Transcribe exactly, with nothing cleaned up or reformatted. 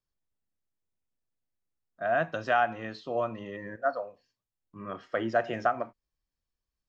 哎，等下你说你那种嗯飞在天上的